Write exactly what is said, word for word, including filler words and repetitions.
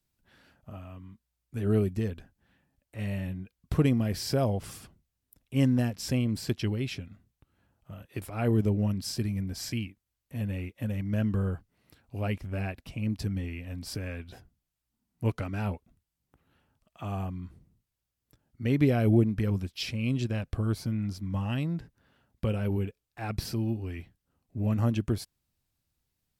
Um, they really did. And putting myself in that same situation, uh, if I were the one sitting in the seat and a and a member like that came to me and said, look, I'm out, um, maybe I wouldn't be able to change that person's mind, but I would absolutely one hundred percent